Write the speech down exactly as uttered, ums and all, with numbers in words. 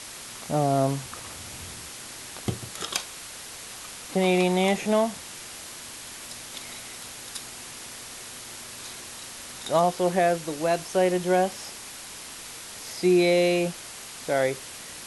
Um, Canadian National also has the website address. C A, sorry,